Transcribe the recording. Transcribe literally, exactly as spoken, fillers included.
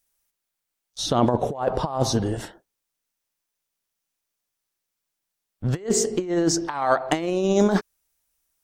Some are quite positive. This is our aim